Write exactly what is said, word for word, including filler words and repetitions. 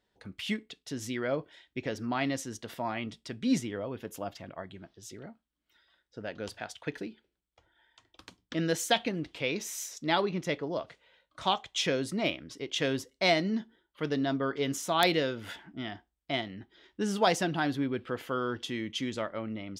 compute to zero because minus is defined to be zero if its left-hand argument is zero. So that goes past quickly. In the second case, now we can take a look. Coq chose names. It chose n for the number inside of eh, n. This is why sometimes we would prefer to choose our own names